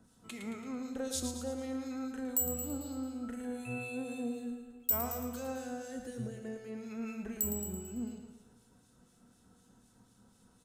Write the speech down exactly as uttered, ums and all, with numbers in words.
கின்ற சுகமென்று ஒன்று தாங்காத மனமென்று